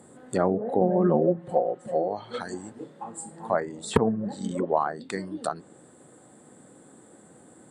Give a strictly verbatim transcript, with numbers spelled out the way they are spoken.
有個老婆婆喺葵涌懿懷徑等